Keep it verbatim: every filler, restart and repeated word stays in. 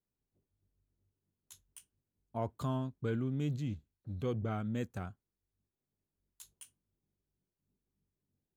Ọ̀kan pẹ̀lú méjì dọ́gba mẹ́ta.